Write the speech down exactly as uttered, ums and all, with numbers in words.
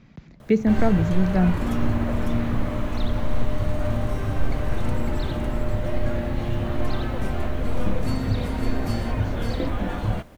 Песня правда звезда.